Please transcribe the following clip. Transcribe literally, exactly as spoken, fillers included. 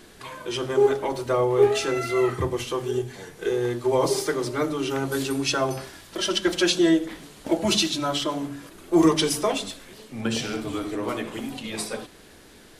żebym oddał księdzu proboszczowi głos, z tego względu, że będzie musiał troszeczkę wcześniej opuścić naszą uroczystość. Myślę, że to dekorowanie choinki jest tak